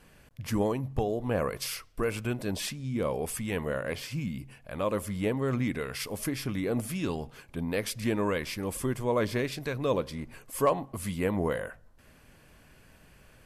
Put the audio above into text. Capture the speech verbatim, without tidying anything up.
Join Paul Marich, President and C E O of VMware, as he and other VMware leaders officially unveil the next generation of virtualization technology from VMware.